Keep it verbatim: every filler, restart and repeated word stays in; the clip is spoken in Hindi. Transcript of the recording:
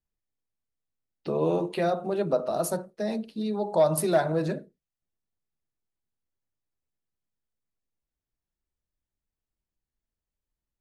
तो क्या आप मुझे बता सकते हैं कि वो कौन सी लैंग्वेज है?